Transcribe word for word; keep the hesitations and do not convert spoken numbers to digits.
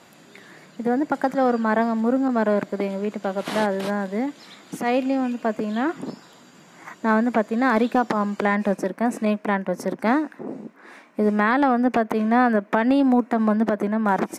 இது வந்து பக்கத்தில் ஒரு மரம் முருங்கை மரம் இருக்குது எங்கள் வீட்டு பக்கத்தில், அதுதான் அது. சைட்லேயும் வந்து பார்த்திங்கன்னா நான் வந்து பார்த்திங்கன்னா அரிக்கா பாம் பிளான்ட் வச்சுருக்கேன், ஸ்னேக் பிளான்ட் வச்சுருக்கேன். இது மேலே வந்து பார்த்திங்கன்னா அந்த பனி மூட்டம் வந்து பார்த்திங்கன்னா மறைச்சி